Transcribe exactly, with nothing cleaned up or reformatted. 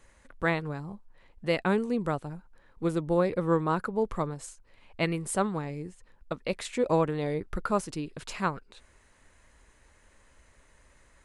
Branwell, their only brother, was a boy of remarkable promise and in some ways of extraordinary precocity of talent.